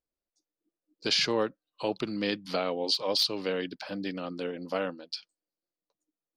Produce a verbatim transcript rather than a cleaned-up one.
The short, open-mid vowels also vary depending on their environment.